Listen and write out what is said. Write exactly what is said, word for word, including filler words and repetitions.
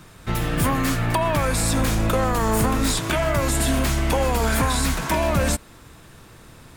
From boys to girls, from girls to boys, from boys.